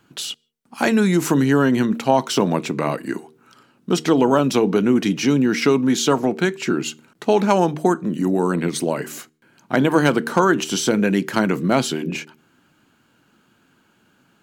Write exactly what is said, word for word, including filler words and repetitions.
I knew you from hearing him talk so much about you. Mister Lorenzo Benuti Junior showed me several pictures, told how important you were in his life. I never had the courage to send any kind of message.